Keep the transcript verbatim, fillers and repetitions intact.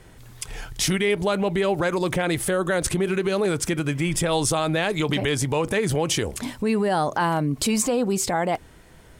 Two-day Bloodmobile, Red Willow County Fairgrounds Community Building. Let's get to the details on that. You'll be okay. busy both days, won't you? We will. Um, Tuesday, we start at